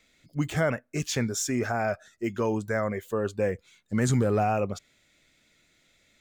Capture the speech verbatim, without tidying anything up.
we kind of itching to see how it goes down their first day. I mean, it's gonna be a lot of